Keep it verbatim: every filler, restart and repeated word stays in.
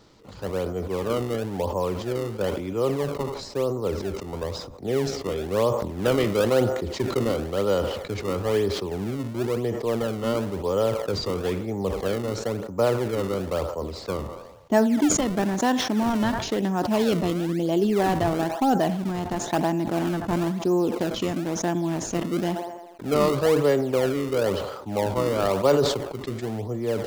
خبرنگاران مهاجر در ایران و پاکستان وضعیت مناسب نیست و اینا نمیدانند که چه کنند، نه در کشورهای سومی بوده میتوانند، نه دوباره به سادگی مطمئن هستند که برگردند به افغانستان. توحیدی صاحب، به نظر شما نقش نهادهای بین المللی و دولت‌ها در حمایت از خبرنگاران پناهجو تا چه اندازه موثر بوده؟ نهادهای بین المللی در ماه‌های اول سقوط جمهوریت